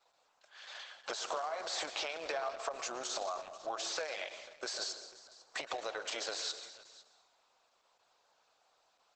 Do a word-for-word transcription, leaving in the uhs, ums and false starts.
The scribes who came down from Jerusalem were saying, this is people that are Jesus'